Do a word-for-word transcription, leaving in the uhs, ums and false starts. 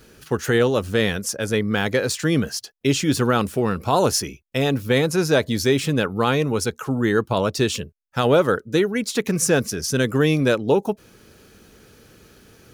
portrayal of Vance as a MAGA extremist, issues around foreign policy, and Vance's accusation that Ryan was a career politician. However, they reached a consensus in agreeing that local